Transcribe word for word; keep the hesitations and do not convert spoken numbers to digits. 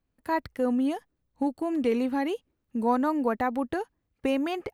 card ᱠᱟᱹᱢᱤᱭᱟᱹ, ᱦᱩᱠᱩᱢ delivery, ᱜᱚᱱᱚᱝ ᱜᱚᱴᱟᱵᱩᱴᱟᱹ, ᱯᱮᱢᱮᱱᱴ